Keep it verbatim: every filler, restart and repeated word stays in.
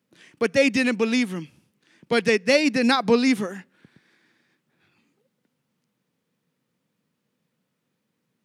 But they didn't believe him. But they, they did not believe her.